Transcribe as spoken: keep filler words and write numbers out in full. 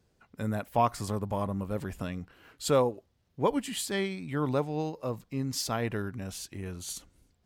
and that foxes are the bottom of everything. So what would you say your level of insiderness is?